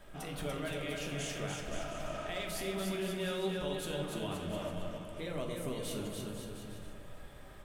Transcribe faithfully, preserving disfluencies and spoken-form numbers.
Into a relegation scrap. A F C Wimbledon nil, Bolton one. Here are the full sources.